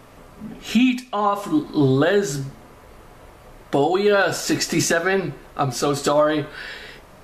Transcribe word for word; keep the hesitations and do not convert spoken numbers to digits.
Heat of Lesboia sixty-seven. I'm so sorry.